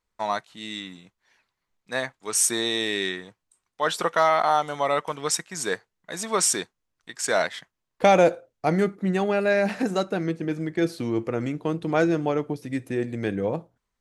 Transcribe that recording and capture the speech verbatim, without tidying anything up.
lá que, né, você pode trocar a memória quando você quiser. Mas e você? O que que você acha? Cara, a minha opinião ela é exatamente a mesma que a sua. Pra mim, quanto mais memória eu conseguir ter ele, melhor.